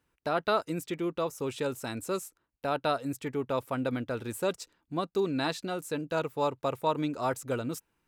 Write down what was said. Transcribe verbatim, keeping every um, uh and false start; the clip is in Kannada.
Tata institute of social sciences, Tata institute of fundamental research ಮತ್ತು ನ್ಯಾಷನಲ್ ಸೆಂಟರ್ ಫಾರ್ ಪರ್ಫಾರ್ಮಿಂಗ್ ಆರ್ಟ್ಸ್ಗಳನ್ನು